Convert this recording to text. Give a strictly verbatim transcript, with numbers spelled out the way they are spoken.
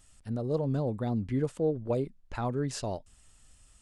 and the little mill ground beautiful white powdery salt.